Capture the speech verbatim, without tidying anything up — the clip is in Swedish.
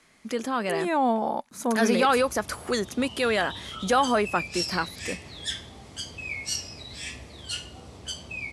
deltagare. Ja, så alltså jag har ju också haft skitmycket att göra. Jag har ju faktiskt haft